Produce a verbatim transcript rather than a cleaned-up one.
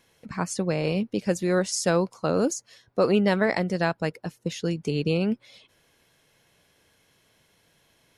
passed away because we were so close, but we never ended up like officially dating.